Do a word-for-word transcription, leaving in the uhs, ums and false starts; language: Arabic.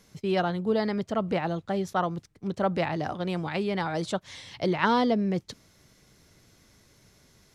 كثيرا يقول أنا متربي على القيصر أو متربي على أغنية معينة أو على شخص. العالم مت